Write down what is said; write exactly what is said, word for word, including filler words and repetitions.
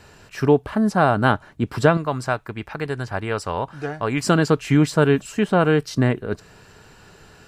주로 판사나 이 부장검사급이 파견되는 자리여서 네. 어, 일선에서 주요 수사를 수사를 진행